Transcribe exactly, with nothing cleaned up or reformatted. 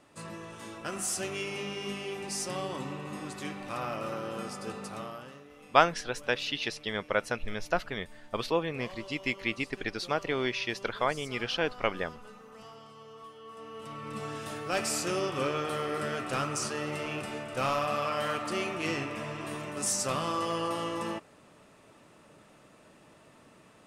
Банк с ростовщическими процентными ставками, обусловленные кредиты и кредиты, предусматривающие страхование, не решают проблем. Like silver dancing, darting in the sun.